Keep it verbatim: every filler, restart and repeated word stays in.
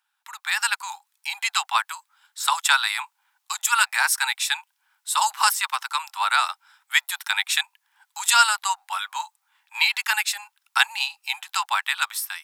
ఇప్పుడు పేదలకు ఇంటితో పాటు శౌచాలయం, ఉజ్వల గ్యాస్ కనెక్షన్, సౌభాస్య పథకం ద్వారా విద్యుత్ కనెక్షన్, ఉజాలాతో బల్బు, నీటి కనెక్షన్ అన్నీ ఇంటితో పాటే లభిస్తాయి.